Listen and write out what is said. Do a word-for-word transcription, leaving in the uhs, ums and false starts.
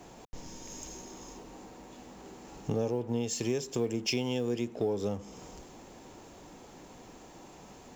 народные средства лечения варикоза